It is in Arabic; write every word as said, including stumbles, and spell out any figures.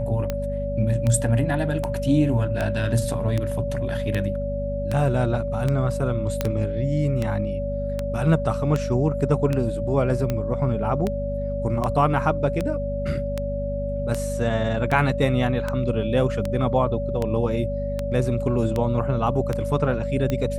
كورة، م- مستمرين عليها بقالكم كتير ولا ده لسه قريب الفترة الأخيرة دي؟ لا لا لا، بقالنا مثلا مستمرين يعني. بقالنا بتاع خمس شهور كده، كل اسبوع لازم بنروحوا نلعبوا. كنا قطعنا حبة كده، بس آه، رجعنا تاني يعني الحمد لله، وشدينا بعض وكده، واللي هو ايه، لازم كل اسبوع نروح نلعبه. كانت الفترة الأخيرة دي كانت